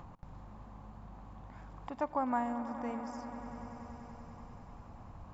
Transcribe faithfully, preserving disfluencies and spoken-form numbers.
кто такой майлз дэвис